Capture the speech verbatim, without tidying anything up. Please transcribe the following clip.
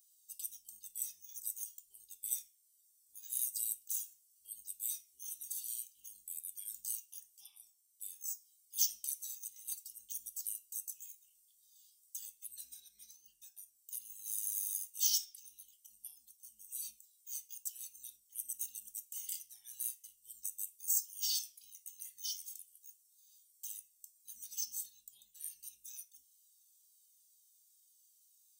دي كده بوند بير، وادي ده بوند بير، وادي ده بوند بير، وهنا في لون بير، يبقى عندي أربعة بيرز. عشان كده الإلكترون جيومتري تتراهيدرال. طيب إنما لما أجي أقول بقى الشكل للكومباوند كله إيه؟ هيبقى ترايجونال بيراميدال، لأنه بيتاخد على البوند بير بس، اللي هو الشكل اللي إحنا شايفينه ده. طيب لما أجي أشوف البوند أنجل بقى، كنت